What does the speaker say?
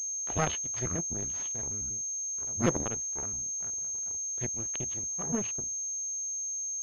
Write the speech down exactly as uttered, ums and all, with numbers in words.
plastic examples. Um, we have a lot of um, uh, people with kids in primary school.